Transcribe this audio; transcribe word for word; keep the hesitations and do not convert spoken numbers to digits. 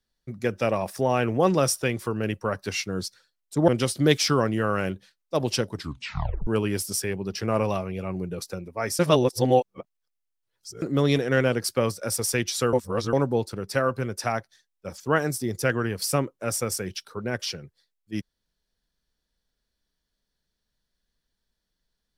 get that offline. One less thing for many practitioners to work on. Just make sure on your end, double check what really is disabled, that you're not allowing it on Windows ten devices. Million internet exposed S S H servers are vulnerable to the Terrapin attack that threatens the integrity of some S S H connection. The